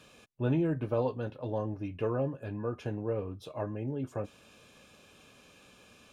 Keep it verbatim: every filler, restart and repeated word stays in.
Linear development along the Durham and Merton roads are mainly frontage.